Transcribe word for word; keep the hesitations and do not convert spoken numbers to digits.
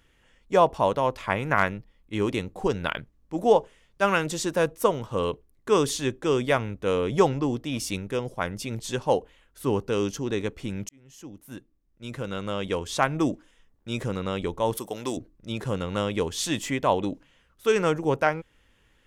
要跑到台南也有点困难。不过当然这是在综合各式各样的用路地形跟环境之后所得出的一个平均数字。你可能呢有山路，你可能呢有高速公路，你可能呢有市区道路。所以呢，如果单